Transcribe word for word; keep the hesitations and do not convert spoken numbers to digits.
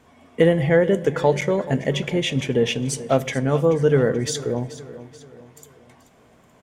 It inherited the cultural and education traditions of Turnovo Literary School.